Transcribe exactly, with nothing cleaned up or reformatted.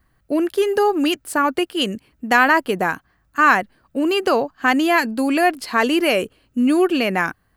ᱩᱱᱠᱤᱱ ᱫᱚ ᱢᱤᱫ ᱥᱟᱶᱛᱮᱠᱤᱱ ᱫᱟᱬᱟ ᱠᱮᱫᱟ ᱟᱨ ᱩᱱᱤ ᱫᱚ ᱦᱟᱹᱱᱤᱭᱟᱜ ᱫᱩᱞᱟᱹᱲ ᱡᱷᱟᱹᱞᱤ ᱨᱮᱭ ᱧᱩᱨ ᱞᱮᱱᱟ ᱾